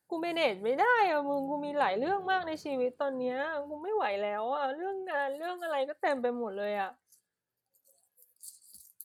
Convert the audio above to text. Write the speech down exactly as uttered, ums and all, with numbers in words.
กู manage ไม่ได้อะมึง กูมีหลายเรื่องมากในชีวิตตอนเนี้ย กูไม่ไหวแล้วอะ เรื่องงาน เรื่องอะไรก็เต็มไปหมดเลยอะ